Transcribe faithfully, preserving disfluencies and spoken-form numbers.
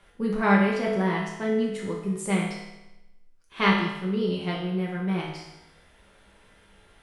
We parted at last by mutual consent. Happy for me had we never met.